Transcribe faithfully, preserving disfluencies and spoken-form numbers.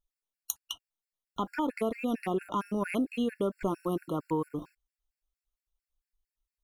Apar gariyo ndalo ang'wen iyudo praang'wen gaboro.